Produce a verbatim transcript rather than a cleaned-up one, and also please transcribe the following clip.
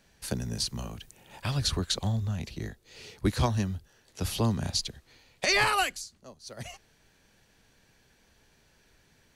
often in this mode. Alex works all night here. We call him the Flow Master. Hey, Alex! Oh, sorry.